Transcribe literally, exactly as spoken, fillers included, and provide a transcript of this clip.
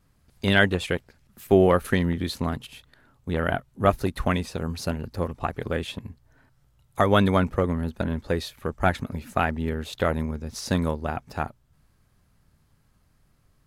In our district, for free and reduced lunch, we are at roughly twenty-seven percent of the total population. Our one-to-one program has been in place for approximately five years, starting with a single laptop.